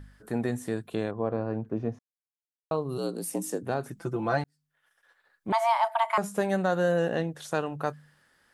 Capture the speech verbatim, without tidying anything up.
a tendência que é agora a inteligência artificial, da ciência de dados e tudo mais. Mas eu, eu por acaso tenho andado a, a interessar um bocado